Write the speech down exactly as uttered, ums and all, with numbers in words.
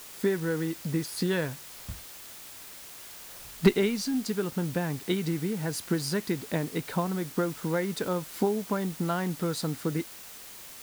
February this year. The Asian Development Bank A D B has projected an economic growth rate of four point nine percent for the